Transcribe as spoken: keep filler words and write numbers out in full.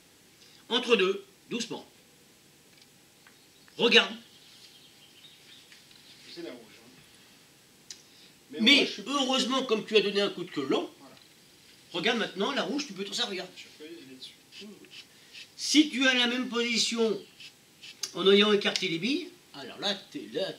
Entre deux, doucement. Regarde. C'est la rouge. Hein. Mais, Mais moi, suis... heureusement, comme tu as donné un coup de queue lent, voilà. Regarde maintenant, la rouge, tu peux tourner ça, regarde. Si tu as la même position en ayant écarté les billes, alors là, t'es là,